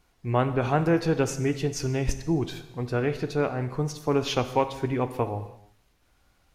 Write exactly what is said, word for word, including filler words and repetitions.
Man behandelte das Mädchen zunächst gut und errichtete ein kunstvolles Schafott für die Opferung.